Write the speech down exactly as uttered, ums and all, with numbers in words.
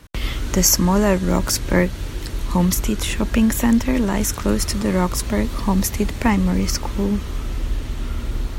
The smaller Roxburgh-Homestead Shopping Centre lies close to the Roxburgh-Homestead Primary School.